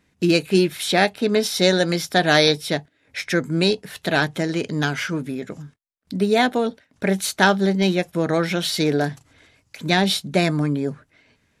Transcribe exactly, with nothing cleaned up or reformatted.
і який всякими силами старається, щоб ми втратили нашу віру. Диявол представлений як ворожа сила, князь демонів,